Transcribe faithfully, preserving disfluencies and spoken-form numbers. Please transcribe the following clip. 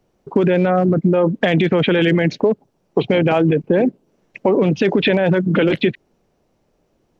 खुद है ना मतलब एंटी सोशल एलिमेंट्स को उसमें डाल देते हैं और उनसे कुछ है ना ऐसा गलत चीज